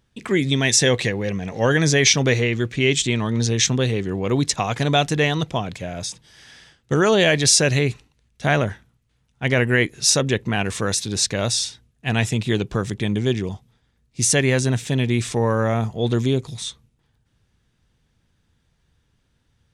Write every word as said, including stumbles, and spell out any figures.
You might say, okay, wait a minute. Organizational behavior, P H D in organizational behavior. What are we talking about today on the podcast? But really, I just said, hey, Tyler, I got a great subject matter for us to discuss, and I think you're the perfect individual. He said he has an affinity for uh, older vehicles.